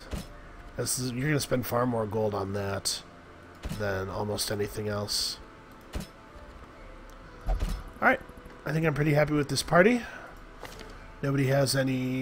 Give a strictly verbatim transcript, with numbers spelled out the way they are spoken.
This is, you're going to spend far more gold on that than almost anything else. Alright, I think I'm pretty happy with this party. Nobody has any